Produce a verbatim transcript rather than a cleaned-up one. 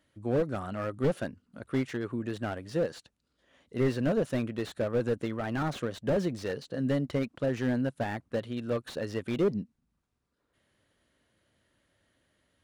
Gorgon, or a griffin, a creature who does not exist. It is another thing to discover that the rhinoceros does exist and then take pleasure in the fact that he looks as if he didn't.